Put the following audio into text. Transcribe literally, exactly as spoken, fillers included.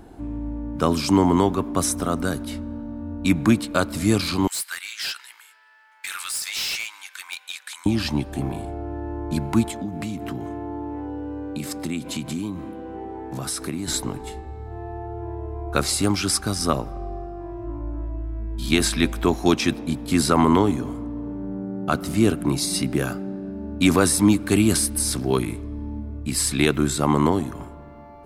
должно много пострадать и быть отвержено старейшинами, первосвященниками и книжниками, и быть убиту, и в третий день воскреснуть. Ко всем же сказал: если кто хочет идти за мною, отвергни себя и возьми крест свой, и следуй за мною.